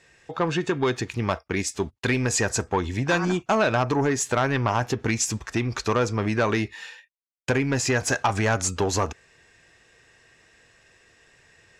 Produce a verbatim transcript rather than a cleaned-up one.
Okamžite budete k nim mať prístup tri mesiace po ich vydaní, ale na druhej strane máte prístup k tým, ktoré sme vydali tri mesiace a viac dozadu.